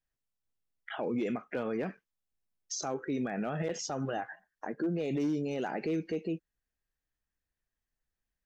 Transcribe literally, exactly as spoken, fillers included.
Hậu duệ mặt trời á, sau khi mà nói hết xong là Hải cứ nghe đi nghe lại cái cái cái